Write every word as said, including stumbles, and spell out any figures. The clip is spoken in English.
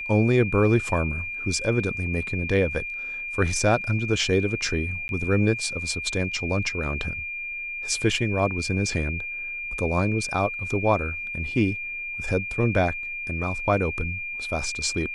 only a burly farmer who was evidently making a day of it, for he sat under the shade of a tree with remnants of a substantial lunch around him. His fishing rod was in his hand, but the line was out of the water, and he, with head thrown back and mouth wide open, was fast asleep.